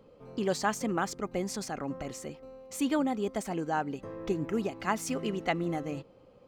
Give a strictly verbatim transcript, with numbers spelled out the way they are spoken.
y los hace más propensos a romperse. Siga una dieta saludable que incluya calcio y vitamina D.